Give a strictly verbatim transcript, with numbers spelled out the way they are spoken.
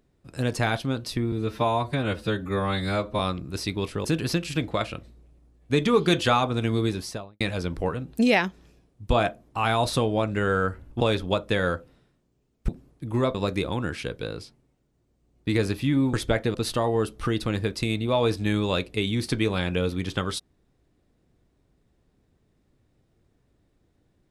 an attachment to the Falcon if they're growing up on the sequel trilogy? It's, it's an interesting question. They do a good job in the new movies of selling it as important. Yeah. But I also wonder, well, is what their grew up with, like the ownership is. Because if you perspective of Star Wars pre twenty fifteen, you always knew like it used to be Lando's. We just never saw